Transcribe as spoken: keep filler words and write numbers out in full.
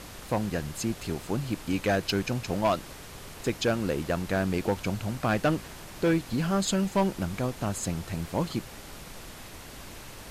放人質條款協議嘅最終草案。即將離任嘅美國總統拜登對以哈雙方能夠達成停火協議